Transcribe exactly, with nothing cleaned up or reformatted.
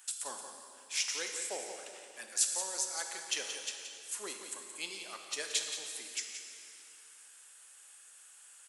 firm, straightforward, and as far as I could judge, free from any objectionable feature.